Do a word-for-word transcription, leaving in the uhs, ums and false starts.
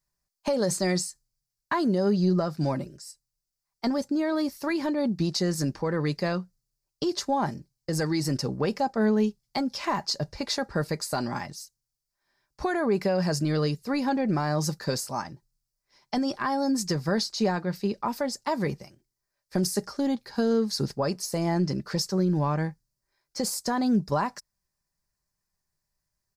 Hey listeners, I know you love mornings. And with nearly three hundred beaches in Puerto Rico, each one is a reason to wake up early and catch a picture-perfect sunrise. Puerto Rico has nearly three hundred miles of coastline, and the island's diverse geography offers everything from secluded coves with white sand and crystalline water to stunning black